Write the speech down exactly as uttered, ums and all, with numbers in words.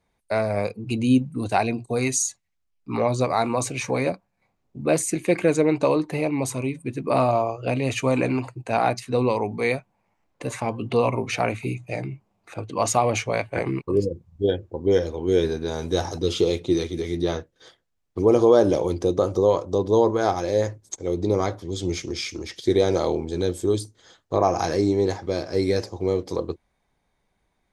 آه، جديد وتعليم كويس، معظم عن مصر شوية. بس الفكرة زي ما انت قلت، هي المصاريف بتبقى غالية شوية لأنك انت قاعد في دولة أوروبية، تدفع بالدولار ومش عارف ايه، فاهم؟ فبتبقى صعبة شوية، فاهم؟ طبيعي طبيعي طبيعي طبيعي، ده ده ده, ده شيء اكيد اكيد اكيد يعني. بقول لك بقى، لو انت انت دور تدور بقى على ايه، لو الدنيا معاك فلوس مش مش مش كتير يعني، او ميزانيه فلوس، دور على على اي منح بقى، اي جهات حكوميه بتطلع